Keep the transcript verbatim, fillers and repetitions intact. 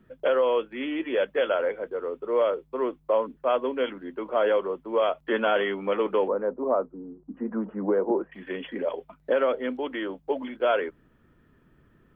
အဲ့တော့ဈေးတွေကတက်လာတဲ့ခါကျတော့သူတို့ကသူတို့တောင်းစားသုံးတဲ့လူတွေဒုက္ခရောက်တော့သူကတင်တာတွေမလုပ်တော့ဘဲနဲ့သူဟာသူဂျီတူဂျီဝယ်ဖို့အစီအစဉ်ရှိတာပေါ့အဲ့တော့ input တွေကိုပုဂ္ဂလိကတွေ